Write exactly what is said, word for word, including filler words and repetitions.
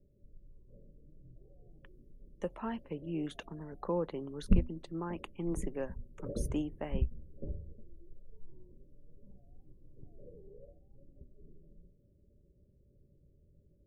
The Piper used on the recording was given to Mike Einziger from Steve Vai.